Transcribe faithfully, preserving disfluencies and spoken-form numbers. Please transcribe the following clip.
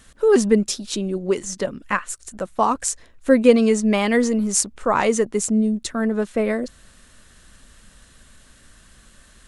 "Who has been teaching you wisdom?" asked the fox, forgetting his manners in his surprise at this new turn of affairs.